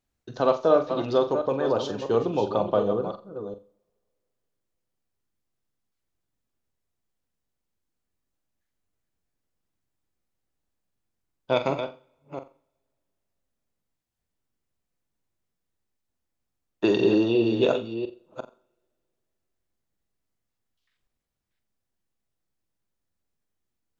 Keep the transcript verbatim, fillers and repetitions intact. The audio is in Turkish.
Taraftar artık imza toplamaya başlamış. Gördün mü o kampanyaları? Hı hı. Ee, ya,